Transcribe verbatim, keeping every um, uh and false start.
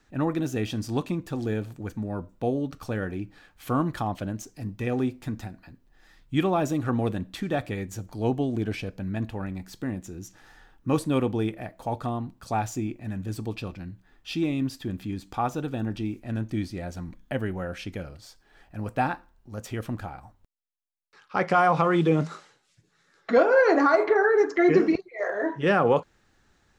and organizations looking to live with more bold clarity, firm confidence, and daily contentment. Utilizing her more than two decades of global leadership and mentoring experiences, most notably at Qualcomm, Classy, and Invisible Children, she aims to infuse positive energy and enthusiasm everywhere she goes. And with that, let's hear from Kyle. Hi, Kyle. How are you doing? Good. Hi, Kurt. It's great Good. to be here. Yeah, well,